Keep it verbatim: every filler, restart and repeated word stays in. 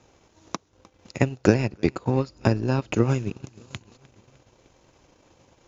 I'm glad because I love driving.